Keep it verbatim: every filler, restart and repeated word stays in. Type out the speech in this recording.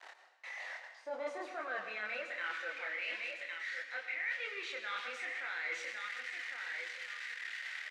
So this is from a V M As after party. Apparently we should not be surprised. Should not be surprised.